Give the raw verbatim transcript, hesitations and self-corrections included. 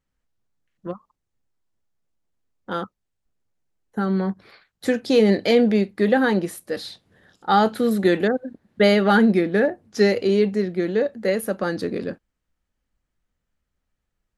Aa, tamam. Türkiye'nin en büyük gölü hangisidir? A. Tuz Gölü, B. Van Gölü, C. Eğirdir Gölü, D. Sapanca Gölü.